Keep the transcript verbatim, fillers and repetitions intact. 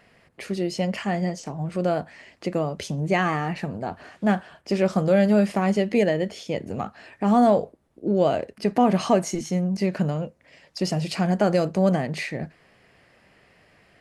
出去先看一下小红书的这个评价呀什么的，那就是很多人就会发一些避雷的帖子嘛。然后呢，我就抱着好奇心，就可能就想去尝尝到底有多难吃。